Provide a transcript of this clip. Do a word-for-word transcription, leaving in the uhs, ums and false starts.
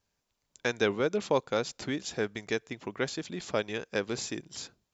And their weather forecast tweets have been getting progressively funnier ever since.